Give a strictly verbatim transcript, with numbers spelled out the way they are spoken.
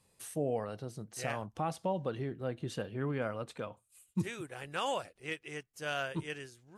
four. That doesn't sound yeah. possible, but here, like you said, here we are. Let's go. Dude, I know it. It, it, uh, it is